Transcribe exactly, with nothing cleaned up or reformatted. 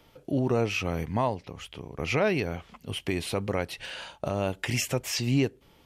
урожай. Мало того, что урожай я успею собрать, крестоцвет